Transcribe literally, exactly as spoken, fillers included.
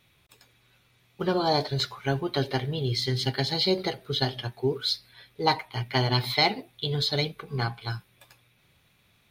Una vegada transcorregut el termini sense que s'haja interposat recurs, l'acte quedarà ferm i no serà impugnable.